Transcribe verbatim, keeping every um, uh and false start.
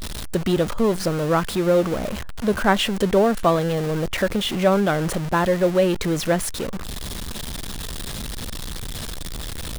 the beat of hooves on the rocky roadway, the crash of the door falling in when the Turkish gendarmes had battered a way to his rescue.